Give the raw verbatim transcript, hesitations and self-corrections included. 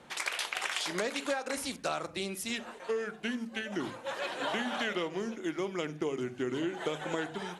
Și medicul e agresiv, dar dinții... Dinții nu. Dinții rămân, îl luăm la întoarcere, dacă mai sunt